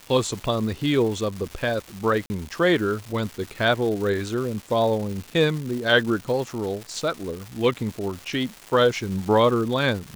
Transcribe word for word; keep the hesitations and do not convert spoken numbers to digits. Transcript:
Close upon the heels of the path-breaking trader went the cattle raiser, and following him the agricultural settler, looking for cheap, fresh, and broader land.